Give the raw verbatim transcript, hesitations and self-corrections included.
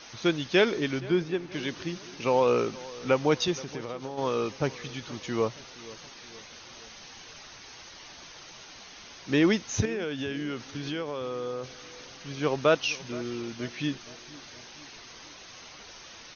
Tout ça nickel, et le deuxième que j'ai pris, genre euh, la moitié c'était vraiment euh, pas cuit du tout, tu vois. Mais oui, tu sais, il euh, y a eu plusieurs euh, plusieurs batchs de, de cuit.